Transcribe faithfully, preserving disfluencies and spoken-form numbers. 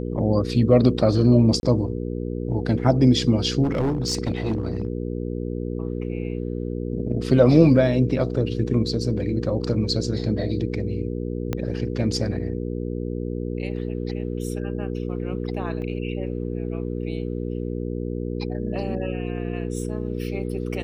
هو في برضه بتاع ظلم المصطبة. هو كان حد مش مشهور قوي بس كان حلو يعني. اوكي. وفي العموم بقى انت اكتر تتر مسلسل بيعجبك او اكتر مسلسل كان بيعجبك كان ايه؟ اخر كام سنة يعني. اخر كام سنة اتفرجت على ايه حلو يا ربي؟ آه السنة اللي فاتت كان